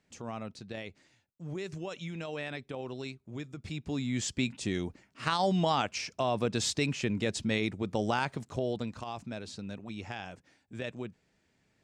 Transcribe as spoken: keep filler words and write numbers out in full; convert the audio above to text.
Toronto today. With what you know anecdotally, with the people you speak to, how much of a distinction gets made with the lack of cold and cough medicine that we have that would